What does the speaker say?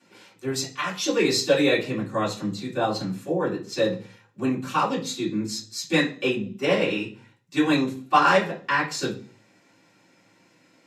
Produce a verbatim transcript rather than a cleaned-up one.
There's actually a study I came across from two thousand four that said when college students spent a day doing five acts of